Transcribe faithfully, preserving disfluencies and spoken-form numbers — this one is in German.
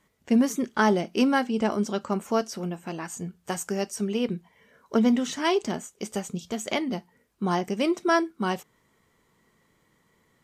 Wir müssen alle immer wieder unsere Komfortzone verlassen. Das gehört zum Leben. Und wenn du scheiterst, ist das nicht das Ende. Mal gewinnt man, mal